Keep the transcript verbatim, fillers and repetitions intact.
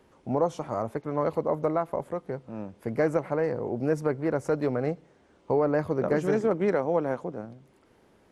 ومرشح على فكره ان هو ياخد افضل لاعب في افريقيا م. في الجائزه الحاليه، وبنسبه كبيره ساديو ماني هو اللي هياخد الجائزه. مش بنسبه كبيره، هو اللي هياخدها.